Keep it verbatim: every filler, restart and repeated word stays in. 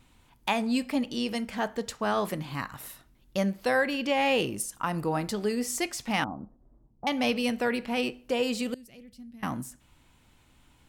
And you can even cut the twelve in half. In thirty days, I'm going to lose six pounds. And maybe in thirty days, you lose eight or ten pounds.